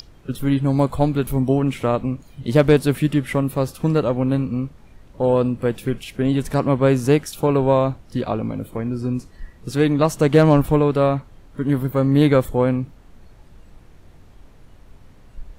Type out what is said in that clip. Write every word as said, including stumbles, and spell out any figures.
Jetzt will ich nochmal komplett vom Boden starten. Ich habe jetzt auf YouTube schon fast hundert Abonnenten. Und bei Twitch bin ich jetzt gerade mal bei sechs Follower, die alle meine Freunde sind. Deswegen lasst da gerne mal ein Follow da. Würde mich auf jeden Fall mega freuen.